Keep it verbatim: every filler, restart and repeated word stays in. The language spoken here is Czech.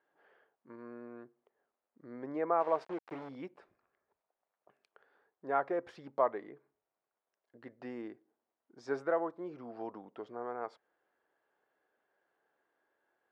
Mě má vlastně krýt nějaké případy, kdy ze zdravotních důvodů, to znamená